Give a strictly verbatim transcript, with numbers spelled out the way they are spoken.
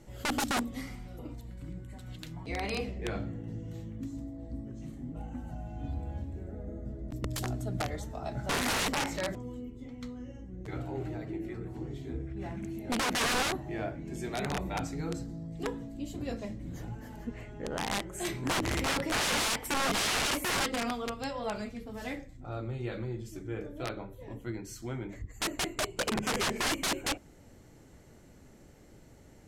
You ready? Yeah. That's a better spot. That's faster. Yeah, oh yeah, I can feel it. Holy shit. Yeah, I can feel it. Yeah. Does it matter how fast it goes? No, you should be okay. Relax. You okay? Relax. Slow it down a little bit. Will that make you feel better? Uh, maybe, yeah, maybe just a bit. I feel like I'm, I'm freaking swimming.